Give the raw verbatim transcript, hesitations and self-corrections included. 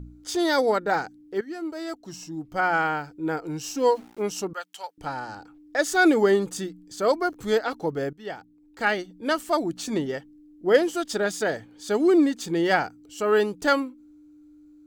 Chia woda ewiem beye kusu pa na nso nso beto pa. Esane wenti se wobepue akoba bia kai na fa wo chineye. We nso kire se se wunni chineye a sori ntem